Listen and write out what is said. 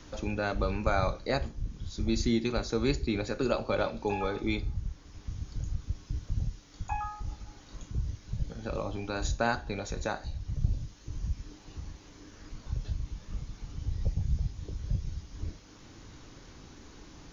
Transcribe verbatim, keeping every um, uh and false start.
chúng ta bấm vào ét vê xê tức là service thì nó sẽ tự động khởi động cùng với Win. Sau đó chúng ta start thì nó sẽ chạy.